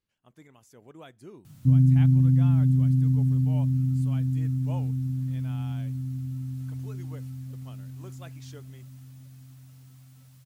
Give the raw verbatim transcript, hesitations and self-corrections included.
I'm thinking to myself, what do I do? Do I tackle the guy or do I still go for the ball? So I did both, and I completely whiffed the punter. It looks like he shook me.